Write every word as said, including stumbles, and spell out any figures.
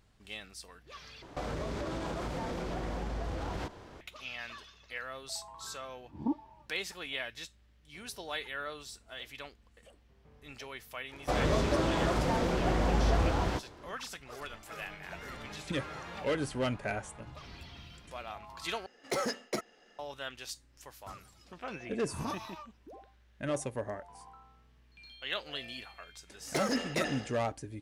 Ganon sword. And arrows. So basically, yeah, just use the light arrows uh, if you don't enjoy fighting these guys. Or just ignore them for that matter. You can just yeah. Or just run past them. But um, because you don't all of them just for fun. For funsies. It is fun. And also for hearts. Well, you don't really need hearts at this. I don't think you get any drops if you